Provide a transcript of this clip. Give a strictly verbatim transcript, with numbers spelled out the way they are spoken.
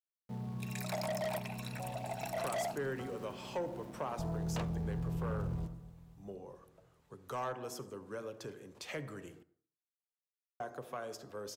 prosperity or the hope of prospering something they prefer more, regardless of the relative integrity. Sacrificed versus